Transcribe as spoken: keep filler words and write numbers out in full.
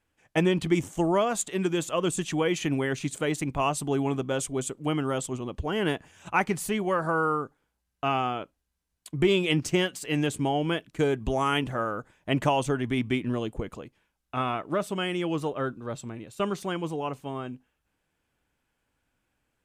And then to be thrust into this other situation where she's facing possibly one of the best women wrestlers on the planet, I could see where her uh, being intense in this moment could blind her and cause her to be beaten really quickly. Uh, WrestleMania was, a, or WrestleMania, SummerSlam was a lot of fun.